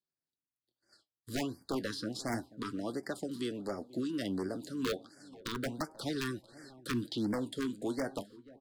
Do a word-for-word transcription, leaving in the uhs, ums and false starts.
Vâng, tôi đã sẵn sàng, bà nói với các phóng viên vào cuối ngày mười lăm tháng một ở Đông Bắc Thái Lan, thành trì nông thôn của gia tộc